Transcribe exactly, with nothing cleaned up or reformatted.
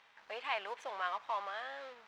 เฮ้ยถ่ายรูปส่งมาก็พอมั้ง